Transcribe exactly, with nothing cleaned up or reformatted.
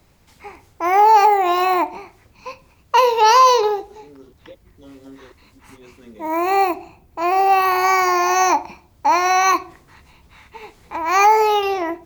Não, não conheço ninguém.